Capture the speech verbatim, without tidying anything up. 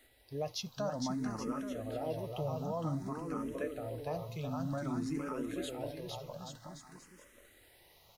La città romagnola ha avuto un ruolo importante anche in numerosi altri sport.